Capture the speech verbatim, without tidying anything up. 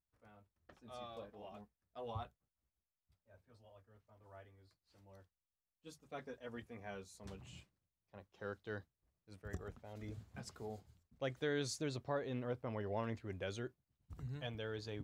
found since uh, you played a, a lot. More. A lot. Yeah, it feels a lot like Earthbound. The writing is similar. Just the fact that everything has so much kind of character is very Earthbound-y. That's cool. Like there's there's a part in Earthbound where you're wandering through a desert, mm-hmm. and there is a